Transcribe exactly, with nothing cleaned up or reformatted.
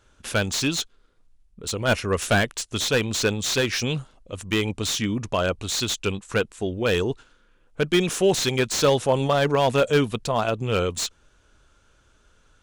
fancies. As a matter of fact, the same sensation of being pursued by a persistent, fretful whale had been forcing itself on my rather overtired nerves.